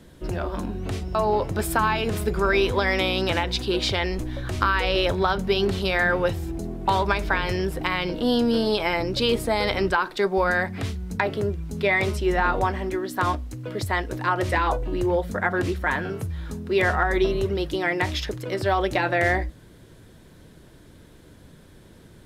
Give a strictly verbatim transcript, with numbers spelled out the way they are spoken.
and go home. So besides the great learning and education, I love being here with all of my friends and Amy and Jason and Doctor Bohr. I can guarantee you that one hundred percent without a doubt we will forever be friends. We are already making our next trip to Israel together.